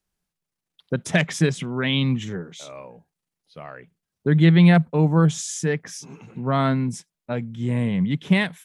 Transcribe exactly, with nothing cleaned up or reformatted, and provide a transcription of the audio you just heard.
The Texas Rangers. Oh, sorry. They're giving up over six runs a game. You can't